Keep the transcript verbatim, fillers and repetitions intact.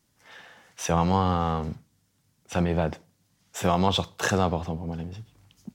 C'est vraiment un... Ça m'évade. C'est vraiment genre très important pour moi, la musique.